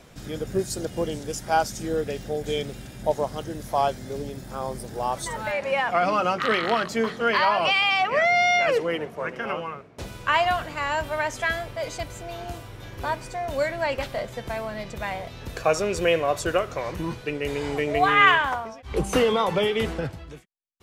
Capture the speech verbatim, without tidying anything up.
You know, the proof's in the pudding. This past year, they pulled in over one hundred five million pounds of lobster. Baby up. All right, hold on, on three. One, two, three. Okay, oh. Woo! Yeah. You guys waiting for it. I kind of want to. I don't have a restaurant that ships me lobster. Where do I get this if I wanted to buy it? cousins maine lobster dot com. Ding, ding, ding, ding, ding. Wow. Let's see them out, baby.